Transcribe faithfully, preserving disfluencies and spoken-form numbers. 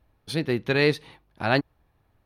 sesenta y tres al año